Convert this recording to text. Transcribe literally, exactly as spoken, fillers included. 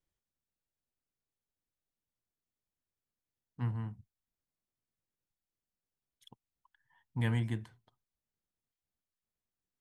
مهم. جميل جدا.